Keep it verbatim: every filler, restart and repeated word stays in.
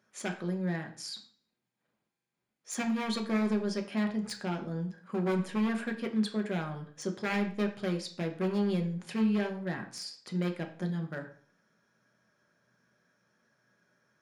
Suckling rats. Some years ago there was a cat in Scotland who, when three of her kittens were drowned, supplied their place by bringing in three young rats to make up the number.